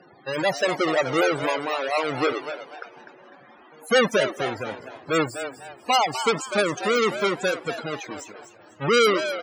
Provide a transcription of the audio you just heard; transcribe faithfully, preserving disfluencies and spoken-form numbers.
And that's something that blows my mind. I don't get it. Fintech, for example. There's five, six, ten, twenty fintech per country. We're